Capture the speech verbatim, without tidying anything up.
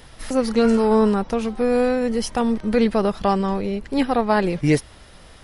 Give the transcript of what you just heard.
Ze względu na to, żeby gdzieś tam byli pod ochroną i nie chorowali. Jest